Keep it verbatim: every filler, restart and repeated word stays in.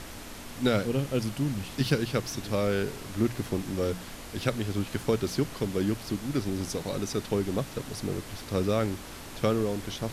Nein. Oder? Also du nicht. Ich, ich hab's total blöd gefunden, weil ich habe mich natürlich gefreut, dass Jupp kommt, weil Jupp so gut ist und das jetzt auch alles sehr toll gemacht hat, muss man wirklich total sagen. Turnaround geschafft